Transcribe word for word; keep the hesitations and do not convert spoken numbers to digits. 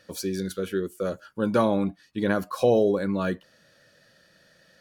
season, especially with uh, Rendon. You can have Cole and like